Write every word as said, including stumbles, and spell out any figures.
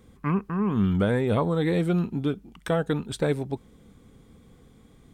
Mm-mm, wij houden nog even de kaken stijf op elkaar.